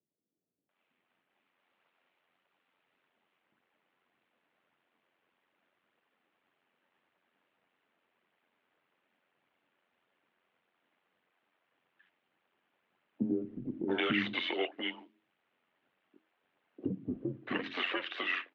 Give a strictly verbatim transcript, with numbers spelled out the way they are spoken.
Ja, ich würde das auch nehmen. fünfzig fünfzig.